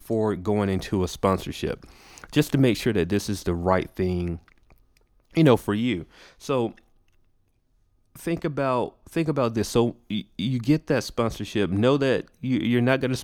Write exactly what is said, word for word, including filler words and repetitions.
for going into a sponsorship, just to make sure that this is the right thing, you know, for you. So think about think about this. So you, you get that sponsorship. Know that you, you're not going to